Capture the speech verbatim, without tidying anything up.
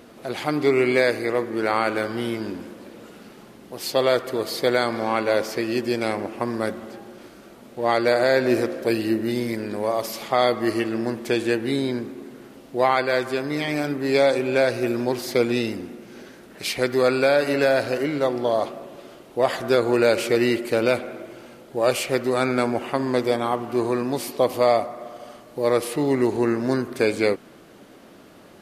الحمد لله رب العالمين، والصلاة والسلام على سيدنا محمد وعلى آله الطيبين وأصحابه المنتجبين وعلى جميع أنبياء الله المرسلين. أشهد أن لا إله إلا الله وحده لا شريك له، وأشهد أن محمدًا عبده المصطفى ورسوله المنتجب.